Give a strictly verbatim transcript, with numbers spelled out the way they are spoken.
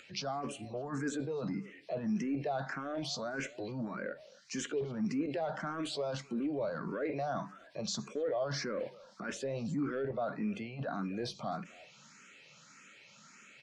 jobs, more visibility at Indeed.com slash Blue Wire. Just go to Indeed.com slash Blue Wire right now and support our show by saying you heard about Indeed on this podcast.